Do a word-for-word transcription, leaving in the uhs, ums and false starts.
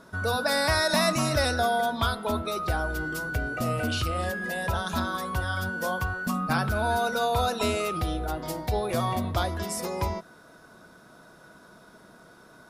To bele ni le lo mako ke jaulu e shemela hanyango kanolo le mi abuko yomba jiso